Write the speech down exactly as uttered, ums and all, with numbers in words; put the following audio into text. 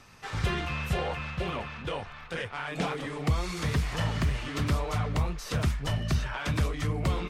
three, four, uno, dos, tres. I know you want me, you know I want ya. I know you want